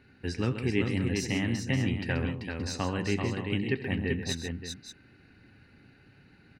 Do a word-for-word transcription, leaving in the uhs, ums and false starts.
It is located in the San Benito Consolidated Independent